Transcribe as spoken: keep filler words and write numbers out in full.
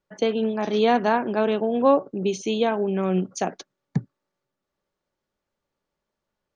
atsegingarria da gaur egungo bizilagunontzat.